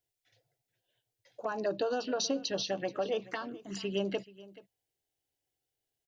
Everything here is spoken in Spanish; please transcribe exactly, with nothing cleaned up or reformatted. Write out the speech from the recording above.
Cuando todos los hechos se recolectan, el siguiente